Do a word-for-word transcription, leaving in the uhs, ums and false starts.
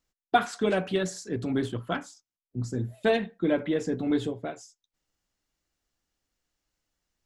parce que la pièce est tombée sur face, donc c'est le fait que la pièce est tombée sur face